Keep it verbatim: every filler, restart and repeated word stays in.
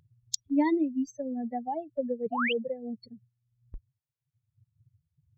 пьяный весело давай поговорим доброе утро